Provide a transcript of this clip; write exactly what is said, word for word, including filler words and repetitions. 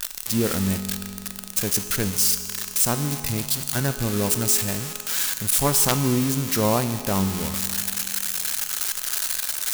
"Dear Annette," said the prince, suddenly taking Anna Pavlovna's hand and for some reason drawing it downward.